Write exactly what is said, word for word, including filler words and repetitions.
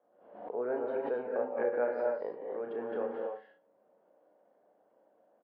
orange chicken, paprikas, and Rogan Josh.